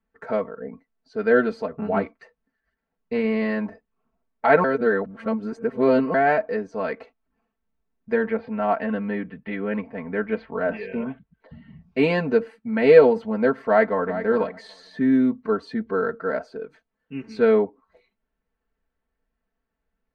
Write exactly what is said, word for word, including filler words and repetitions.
covering. So they're just like mm-hmm. wiped. And I don't know whether it comes this different rat is like they're just not in a mood to do anything. They're just resting. Yeah. And the males, when they're fry guarding, they're like super, super aggressive. Mm-hmm. So